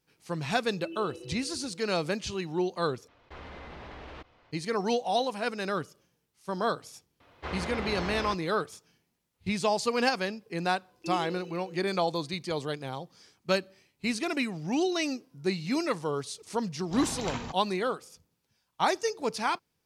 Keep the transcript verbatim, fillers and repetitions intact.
from heaven to earth. Jesus is going to eventually rule earth. He's going to rule all of heaven and earth from earth. He's going to be a man on the earth. He's also in heaven in that time, and we don't get into all those details right now, but he's going to be ruling the universe from Jerusalem on the earth. I think what's happening